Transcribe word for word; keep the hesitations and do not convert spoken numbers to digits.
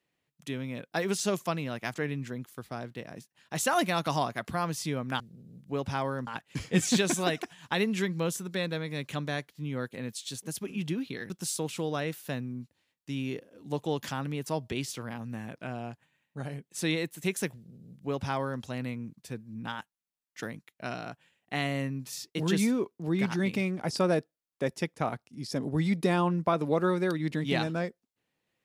doing it. I, it was so funny. Like after I didn't drink for five days, I, I sound like an alcoholic. I promise you I'm not. Willpower. I'm not. It's just like I didn't drink most of the pandemic and I come back to New York and it's just, that's what you do here with the social life and the local economy. It's all based around that. Uh, right. So yeah, it, it takes like willpower and planning to not drink. Uh, and it were just you, were you drinking? Me. I saw that, that TikTok you sent. Were you down by the water over there? Were you drinking yeah. that night?